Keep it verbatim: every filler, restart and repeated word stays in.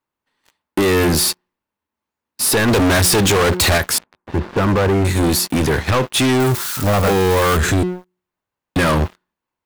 is send a message or a text to somebody who's either helped you or who, you know,